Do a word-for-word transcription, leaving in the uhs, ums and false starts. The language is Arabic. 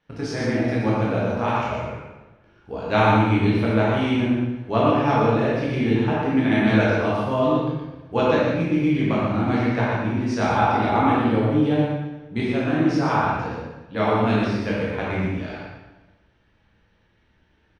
وتسعمائة وثلاثة عشر، ودعمه للفلاحين ومحاولاته للحد من عمالة الأطفال وتأكيده لبرنامج تحديد ساعات العمل اليومية بثمان ساعات لعمال السكك الحديدية.